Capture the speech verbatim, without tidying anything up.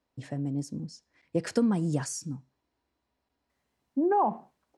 feminismus? Jak v tom mají jasno? No,